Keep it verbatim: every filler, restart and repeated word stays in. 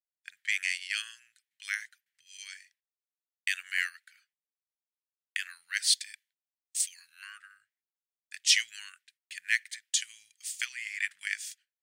and being a young black boy in America and arrested for a murder that you weren't connected to, affiliated with,